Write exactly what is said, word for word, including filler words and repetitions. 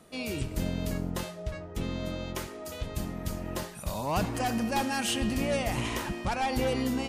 Вот тогда наши две параллельные